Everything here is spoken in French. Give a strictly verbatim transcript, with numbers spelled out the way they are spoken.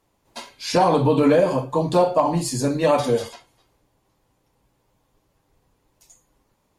Charles Baudelaire compta parmi ses admirateurs.